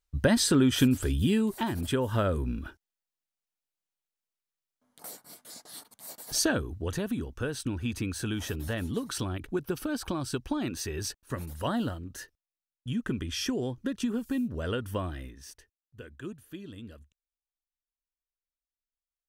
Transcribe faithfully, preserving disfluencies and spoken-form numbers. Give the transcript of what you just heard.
Best solution for you and your home. So, whatever your personal heating solution then looks like with the first-class appliances from Vaillant, you can be sure that you have been well advised. The good feeling of